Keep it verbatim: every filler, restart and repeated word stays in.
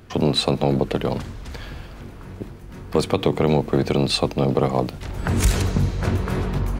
десантного батальйону двадцять п'ятої окремої повітряно-десантної бригади.